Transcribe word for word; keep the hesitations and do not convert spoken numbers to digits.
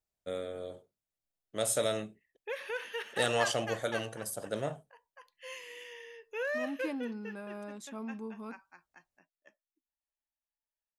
مثلا ايه انواع شامبو حلو ممكن استخدمها؟ ممكن آه، شامبوهات